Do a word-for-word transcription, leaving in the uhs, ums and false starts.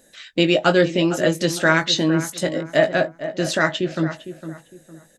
maybe other things as distractions to uh, uh, distract you from